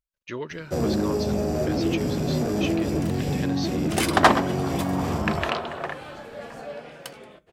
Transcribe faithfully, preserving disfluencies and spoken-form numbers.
Georgia, Wisconsin, Massachusetts, Michigan, and Tennessee.